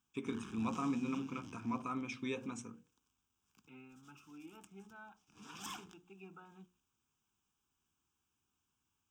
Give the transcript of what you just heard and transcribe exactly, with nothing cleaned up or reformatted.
فكرتي في المطعم ان انا ممكن افتح مطعم مشويات مثلا. آه، مشويات هنا ممكن تتجه بقى